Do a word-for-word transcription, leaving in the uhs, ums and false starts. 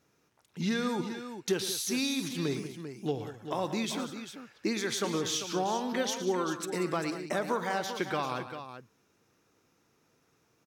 You deceived me, Lord. Oh, these are, these are some of the strongest words anybody ever has to God.